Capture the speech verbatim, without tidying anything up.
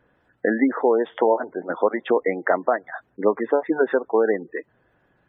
Él dijo esto antes, mejor dicho, en campaña. Lo que está haciendo es ser coherente.